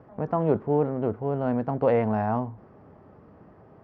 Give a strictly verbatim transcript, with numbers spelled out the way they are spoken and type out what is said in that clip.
ไม่ต้องหยุดพูดหยุดพูดเลยไม่ต้องตัวเองแล้ว